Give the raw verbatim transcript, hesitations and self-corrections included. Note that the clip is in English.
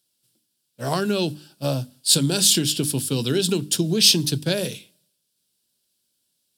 There are no uh, semesters to fulfill. There is no tuition to pay.